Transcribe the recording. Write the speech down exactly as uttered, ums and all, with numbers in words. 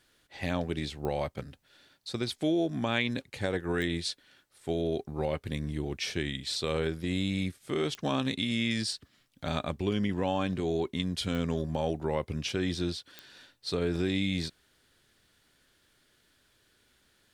how it is ripened. So there's four main categories for ripening your cheese. So the first one is uh, a bloomy rind or internal mold ripened cheeses. So these